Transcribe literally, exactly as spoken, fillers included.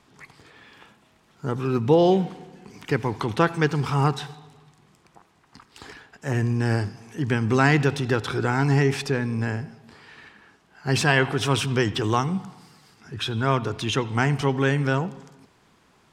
Broeder Bol, ik heb ook contact met hem gehad. En uh, ik ben blij dat hij dat gedaan heeft. En uh, hij zei ook, het was een beetje lang. Ik zei, nou, dat is ook mijn probleem wel.